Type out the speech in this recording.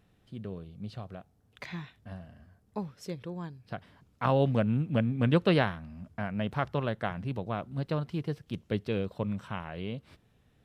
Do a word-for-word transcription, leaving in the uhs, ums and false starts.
ที่โดยไม่ชอบแล้วค่ะอ่าโอ้เสี่ยงทุกวันใช่เอาเหมือนเหมือนเหมือนยกตัวอย่างอ่าในภาคต้นรายการที่บอกว่าเมื่อเจ้าหน้าที่เทศกิจไปเจอคนขาย